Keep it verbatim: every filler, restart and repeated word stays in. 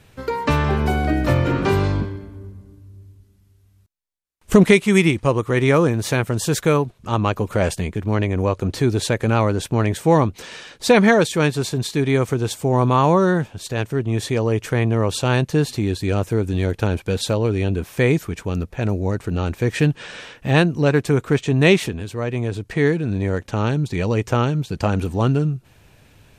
From K Q E D Public Radio in San Francisco, I'm Michael Krasny. Good morning and welcome to the second hour of this morning's forum. Sam Harris joins us in studio for this forum hour. Stanford and U C L A-trained neuroscientist. He is the author of the New York Times bestseller, The End of Faith, which won the PEN Award for nonfiction, and Letter to a Christian Nation. His writing has appeared in the New York Times, the L A Times, the Times of London,